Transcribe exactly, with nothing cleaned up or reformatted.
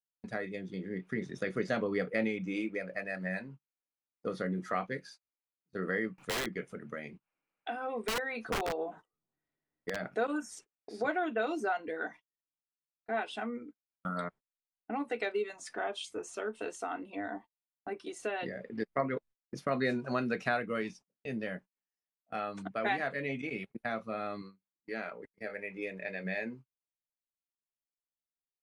entirety of engineering previously. Like, for example, we have N A D, we have N M N. Those are nootropics. They're very, very good for the brain. Oh, very cool. Yeah. Those, what are those under? Gosh, I'm, uh, I don't think I've even scratched the surface on here. Like you said. Yeah, it's probably, it's probably in one of the categories in there. Um, okay. But we have N A D. We have, um, yeah, we have N A D and N M N.